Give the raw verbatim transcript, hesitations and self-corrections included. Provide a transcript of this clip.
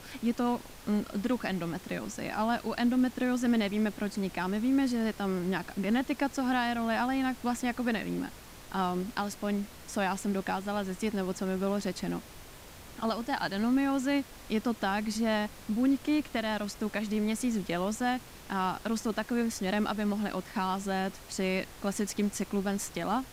Je to mm, druh endometriózy, ale u endometriózy my nevíme, proč vzniká. My víme, že je tam nějaká genetika, co hraje roli, ale jinak vlastně jakoby nevíme. Um, alespoň, co já jsem dokázala zjistit, nebo co mi bylo řečeno. Ale u té adenomyózy je to tak, že buňky, které rostou každý měsíc v děloze, a rostou takovým směrem, aby mohly odcházet při klasickém cyklu ven z těla,